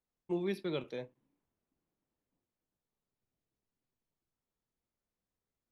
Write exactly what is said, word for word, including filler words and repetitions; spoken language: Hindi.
मूवीज पे करते हैं।